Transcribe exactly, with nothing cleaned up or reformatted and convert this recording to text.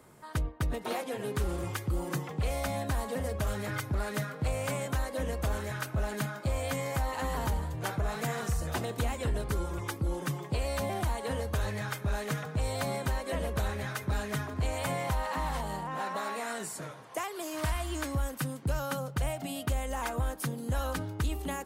Me piace lo duro, duro, eh, ma yo le plaña, plaña, eh, ma yo le plaña, plaña, eh, ah, ah, la plañanza. Me piace lo duro, duro, eh, ah, yo le plaña, plaña, eh, ma yo le plaña, plaña, eh, ah, ah, la plañanza. Tell me where you want to go, baby girl, I want to know. If not